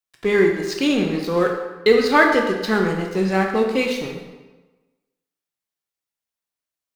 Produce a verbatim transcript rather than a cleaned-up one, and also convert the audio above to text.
Buried the skiing resort, it was hard to determine its exact location.